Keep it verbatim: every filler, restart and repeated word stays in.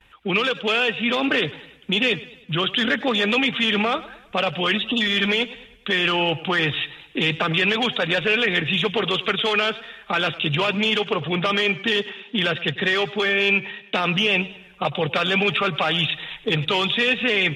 uno le pueda decir, hombre, mire, yo estoy recogiendo mi firma para poder inscribirme, pero pues eh, también me gustaría hacer el ejercicio por dos personas a las que yo admiro profundamente y las que creo pueden también aportarle mucho al país. Entonces, eh,